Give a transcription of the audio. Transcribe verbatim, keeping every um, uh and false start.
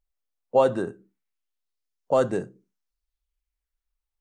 قد قد